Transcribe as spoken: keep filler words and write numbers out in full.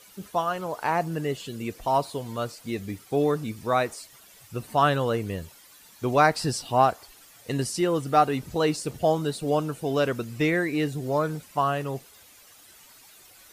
the final admonition the apostle must give before he writes the final amen. The wax is hot, and the seal is about to be placed upon this wonderful letter, but there is one final